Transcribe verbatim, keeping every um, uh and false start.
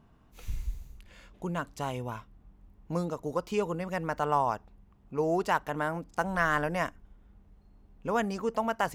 กูหนักใจว่ะมึงกับกูก็เที่ยวกันด้วยกันมาตลอดรู้จักกันมาตั้งนานแล้วเนี่ยแล้ววันนี้กูต้องมาตัด